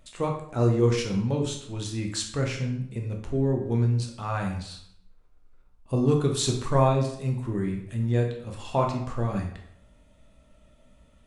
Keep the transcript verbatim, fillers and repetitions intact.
struck Alyosha most was the expression in the poor woman's eyes, a look of surprised inquiry and yet of haughty pride.